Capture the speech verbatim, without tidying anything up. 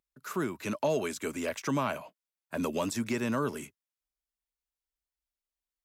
Crew can always go the extra mile, and the ones who get in early